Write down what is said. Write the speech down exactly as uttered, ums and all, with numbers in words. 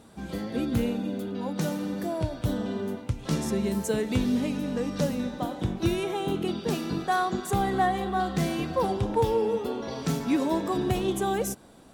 比你我更加多。誰人在練戲裏對白，語氣極平淡，在禮貌地碰杯，如何共你在